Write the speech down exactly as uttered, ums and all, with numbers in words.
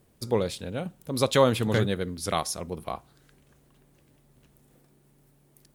Bezboleśnie, nie? Tam zaciąłem się może, okay. nie wiem, z raz albo dwa.